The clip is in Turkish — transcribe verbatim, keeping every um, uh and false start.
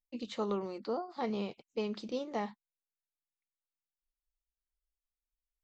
güç olur muydu? Hani benimki değil de.